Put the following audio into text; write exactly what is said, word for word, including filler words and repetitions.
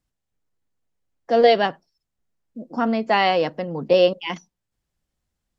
ก็เลยแบบความในใจอะอยากเป็นหมูเด้งไง